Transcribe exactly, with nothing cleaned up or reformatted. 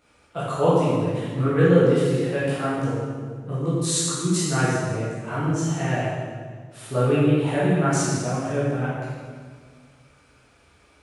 Accordingly, Marilla lifted her candle and looked scrutinizingly at Anne's hair, flowing in heavy masses down her back.